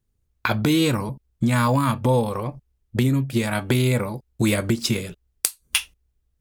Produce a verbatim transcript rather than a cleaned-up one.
abiro nya wang aboro bino pyera abiro wiya abicel.